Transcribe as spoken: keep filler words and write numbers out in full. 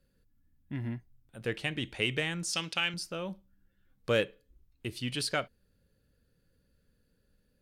Mm-hmm. There can be pay bans sometimes, though. But if you just got